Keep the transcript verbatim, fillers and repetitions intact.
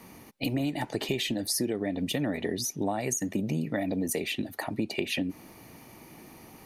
A main application of pseudorandom generators lies in the de-randomization of computation.